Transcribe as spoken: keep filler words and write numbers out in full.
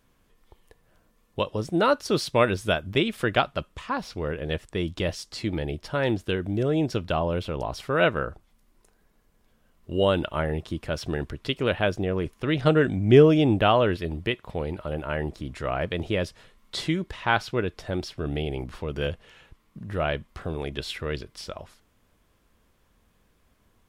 What was not so smart is that they forgot the password, and if they guessed too many times, their millions of dollars are lost forever. One IronKey customer in particular has nearly three hundred million dollars in Bitcoin on an IronKey drive, and he has two password attempts remaining before the drive permanently destroys itself.